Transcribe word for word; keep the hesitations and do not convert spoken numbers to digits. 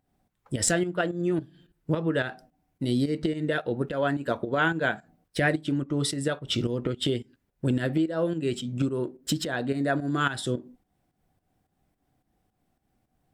Yasanyuka nnyo wabula ne yeetenda obutawanika kubanga kyali kimutuusizza ku kirooto kye. We naviirawo ng'ekijjulo kikyagenda mu maaso.